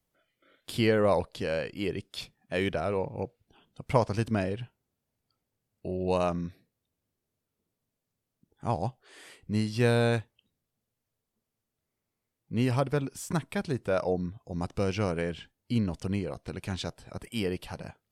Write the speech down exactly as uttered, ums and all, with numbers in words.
Kira och eh, Erik är ju där och, och har pratat lite med er. Och um, ja, ni eh, ni hade väl snackat lite om, om att börja röra er inåt och neråt, eller kanske att, att Erik hade